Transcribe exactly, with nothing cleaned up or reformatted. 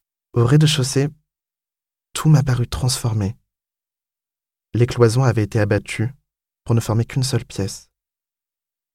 Au rez-de-chaussée, tout m'a paru transformé. Les cloisons avaient été abattues pour ne former qu'une seule pièce.